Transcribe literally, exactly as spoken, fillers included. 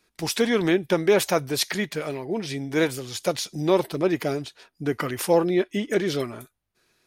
Posteriorment també ha estat descrita en alguns indrets dels estats nord-americans de Califòrnia i Arizona.